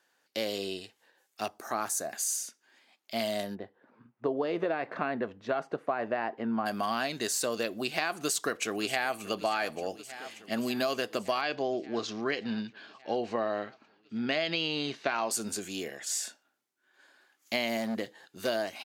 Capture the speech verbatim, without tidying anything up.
a, a process. And the way that I kind of justify that in my mind is so that we have the scripture, we have the Bible, and we know that the Bible was written over many thousands of years. And the